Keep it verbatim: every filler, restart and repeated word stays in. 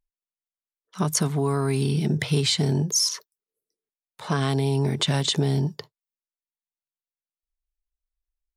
thoughts of worry, impatience, planning, or judgment.